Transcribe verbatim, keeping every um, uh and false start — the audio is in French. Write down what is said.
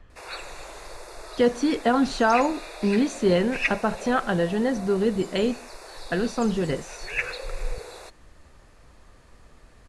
Kathy Earnshaw, une lycéenne, appartient à la jeunesse dorée des Heights à Los Angeles.